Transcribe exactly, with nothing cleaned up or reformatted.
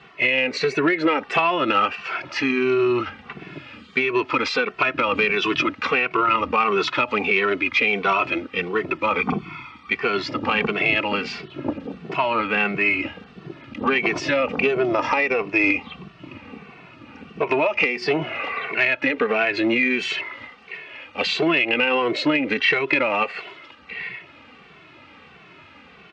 And since the rig's not tall enough to be able to put a set of pipe elevators which would clamp around the bottom of this coupling here and be chained off and, and rigged above it, because the pipe and the handle is taller than the rig itself, given the height of the of the well casing, I have to improvise and use a sling, a nylon sling, to choke it off